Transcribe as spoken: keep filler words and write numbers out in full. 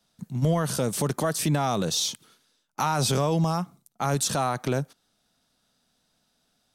morgen voor de kwartfinales A S Roma uitschakelen.